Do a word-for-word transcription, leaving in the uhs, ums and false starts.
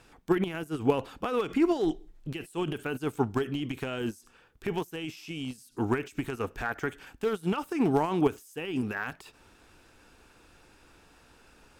Britney has as well. By the way, people get so defensive for Britney because people say she's rich because of Patrick. There's nothing wrong with saying that.